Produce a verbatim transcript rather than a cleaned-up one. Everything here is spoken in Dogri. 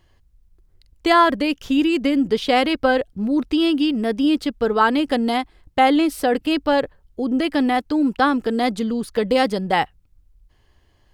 तेहार दे खीरी दिन दशैह्‌रे पर, मूर्तियें गी नदियें च परवाने कन्नै पैह्‌लें सड़कें पर उं'दे कन्नै धूम धाम कन्नै जलूस कड्ढेआ जंदा ऐ।